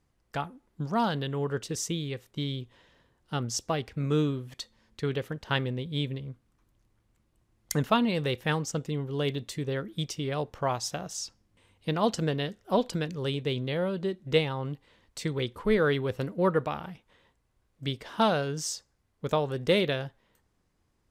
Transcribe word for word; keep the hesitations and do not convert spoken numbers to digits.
got run in order to see if the um, spike moved to a different time in the evening. And finally, they found something related to their E T L process. And ultimate, ultimately, they narrowed it down to a query with an order by, because with all the data,